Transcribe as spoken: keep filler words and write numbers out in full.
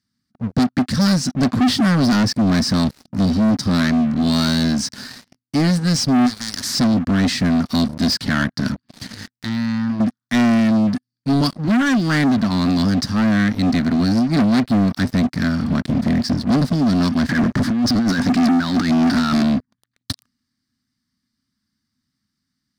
but because the question I was asking myself the whole time was, is this movie a celebration of this character? And, and where I landed on the entire endeavor was, you know, like you, I think uh, Joaquin Phoenix is wonderful. They're not my favorite performances. I think he's melding um,